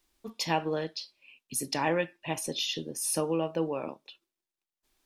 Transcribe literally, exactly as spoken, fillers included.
tablet is a direct passage to the soul of the world.